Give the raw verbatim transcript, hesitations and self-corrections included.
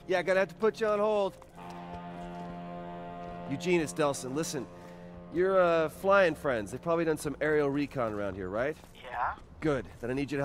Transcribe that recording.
Yeah, gonna have to put you on hold. Eugene, it's Delson. Listen, you're uh, flying friends. They've probably done some aerial recon around here, right? Yeah. Good. Then I need you to